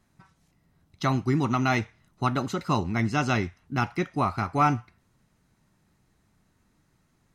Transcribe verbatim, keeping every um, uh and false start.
Trong quý một năm nay, hoạt động xuất khẩu ngành da giày đạt kết quả khả quan.